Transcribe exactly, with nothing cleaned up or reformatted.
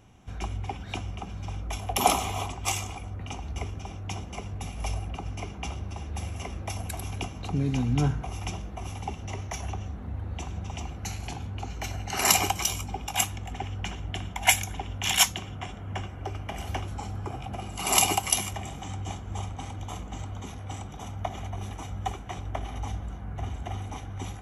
没人啊。